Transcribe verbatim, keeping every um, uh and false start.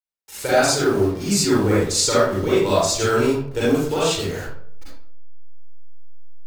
Faster or easier way to start your weight loss journey than with PlushCare.